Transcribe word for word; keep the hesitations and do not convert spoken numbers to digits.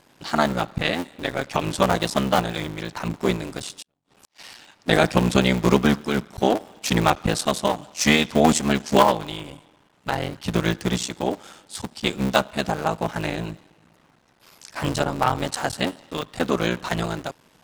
하나님 앞에 내가 겸손하게 선다는 의미를 담고 있는 것이죠. 내가 겸손히 무릎을 꿇고 주님 앞에 서서 주의 도우심을 구하오니 나의 기도를 들으시고 속히 응답해달라고 하는 간절한 마음의 자세, 또 태도를 반영한다고